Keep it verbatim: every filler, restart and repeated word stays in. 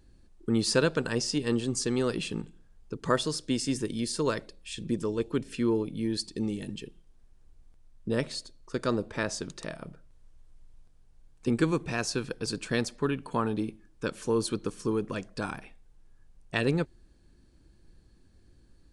When you set up an I C engine simulation, the parcel species that you select should be the liquid fuel used in the engine. Next, click on the Passive tab. Think of a passive as a transported quantity that flows with the fluid like dye. Adding a